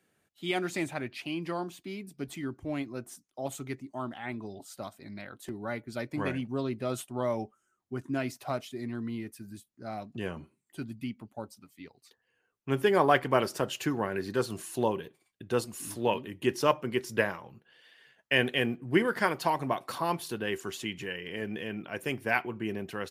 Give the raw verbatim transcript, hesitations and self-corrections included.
he understands how to change arm speeds, but to your point, let's also get the arm angle stuff in there too, right? Because I think right. that he really does throw with nice touch to intermediate to the uh, yeah to the deeper parts of the field. And the thing I like about his touch too, Ryan, is he doesn't float it. It doesn't float. Mm-hmm. It gets up and gets down. And and we were kind of talking about comps today for C J, and and I think that would be an interesting